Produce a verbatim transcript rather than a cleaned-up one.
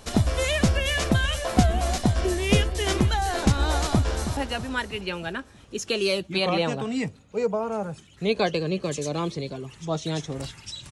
अभी मार्केट जाऊंगा ना, इसके लिए एक पेड़ ले आऊंगा। तो नहीं है? वो ये बाहर आ रहा है। नहीं काटेगा, नहीं काटेगा, आराम से निकालो, बस यहाँ छोड़ो।